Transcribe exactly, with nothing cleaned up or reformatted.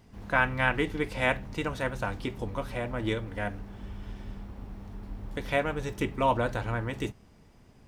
การงานที่ไปแคสที่ต้องใช้ภาษาอังกฤษผมก็แคสมาเยอะเหมือนกันไปแคสมาเป็นสิบรอบแล้วแต่ทำไมไม่ติด